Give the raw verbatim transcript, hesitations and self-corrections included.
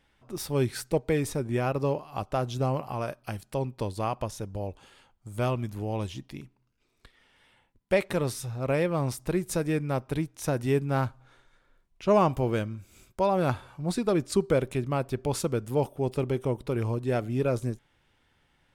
svojich stopäťdesiat yardov a touchdown, ale aj v tomto zápase bol veľmi dôležitý. Packers Ravens tridsaťjeden tridsaťjeden. Čo vám poviem? Podľa mňa musí to byť super, keď máte po sebe dvoch quarterbackov, ktorí hodia výrazne